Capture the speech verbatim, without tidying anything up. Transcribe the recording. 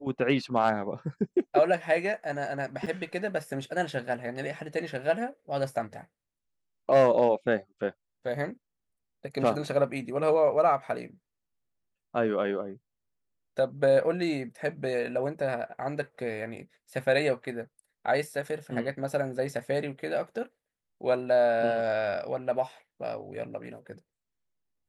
وتعيش معاها بقى. أقول لك حاجة، أنا أنا باحب كده بس مش أنا اللي أشغّلها، يعني ألاقي حد تاني يشغّلها وأقعد أستمتع. آه، آه، فاهم، فاهم. فاهم؟ لكن مش أنا اللي فاهمك. أشغّلها بإيدي ولا هو ولا عبد الحليم. أيوه، أيوه، أيوه. طب قُل لي بتحب لو أنت عندك يعني سفرية وكده، عايز تسافر في إمم. حاجات مثلًا زي سفاري وكده أكتر، إمم. والّا والّا بحر بقى ويالّا بينا وكده؟